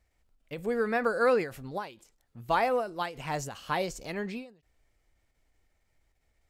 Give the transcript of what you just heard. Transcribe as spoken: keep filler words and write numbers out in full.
If we remember earlier from light, violet light has the highest energy.